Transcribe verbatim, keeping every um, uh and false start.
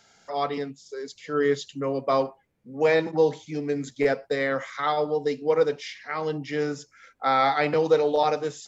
audience is curious to know about when will humans get there? How will they, what are the challenges? Uh, I know that a lot of this